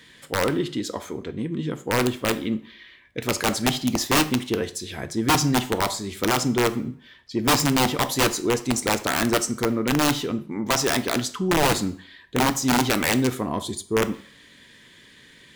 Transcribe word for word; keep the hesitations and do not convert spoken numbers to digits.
erfreulich, die ist auch für Unternehmen nicht erfreulich, weil ihnen etwas ganz Wichtiges fehlt, nämlich die Rechtssicherheit. Sie wissen nicht, worauf sie sich verlassen dürfen. Sie wissen nicht, ob sie jetzt U S-Dienstleister einsetzen können oder nicht und was sie eigentlich alles tun müssen, damit sie nicht am Ende von Aufsichtsbehörden